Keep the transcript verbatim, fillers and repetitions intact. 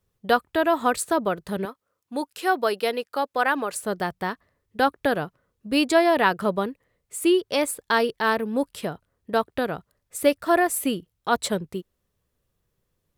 Doctor Harshvardhan, ମୁଖ୍ୟ ବୈଜ୍ଞାନିକ ପରାମର୍ଶଦାତା ଡକ୍ଟର ବିଜୟ ରାଘବନ୍, ସିଏସ୍ଆଇଆର୍ ମୁଖ୍ୟ ଡକ୍ଟର ଶେଖର ସି ଅଛନ୍ତି ।